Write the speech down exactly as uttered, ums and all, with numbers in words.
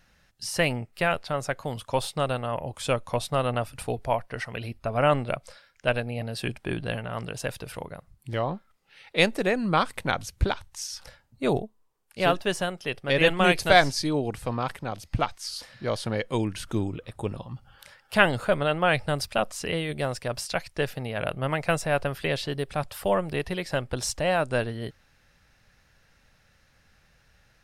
sänka transaktionskostnaderna och sökkostnaderna för två parter som vill hitta varandra, där den enes utbud är den andres efterfrågan. Ja. Är inte det en marknadsplats? Jo, i så allt väsentligt. Men är det, det är en marknads... nytt fancy ord för marknadsplats? Jag som är old school ekonom. Kanske, men en marknadsplats är ju ganska abstrakt definierad. Men man kan säga att en flersidig plattform, det är till exempel städer i